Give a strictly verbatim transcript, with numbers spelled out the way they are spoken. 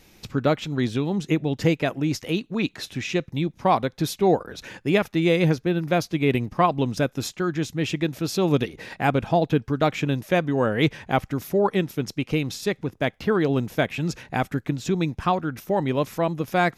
Production resumes, it will take at least eight weeks to ship new product to stores. The F D A has been investigating problems at the Sturgis, Michigan facility. Abbott halted production in February after four infants became sick with bacterial infections after consuming powdered formula from the factory.